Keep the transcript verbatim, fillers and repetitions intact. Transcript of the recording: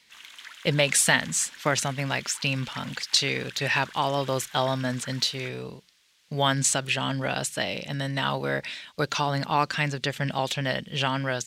it makes sense for something like steampunk to to have all of those elements into one subgenre, say, and then now we're we're calling all kinds of different alternate genres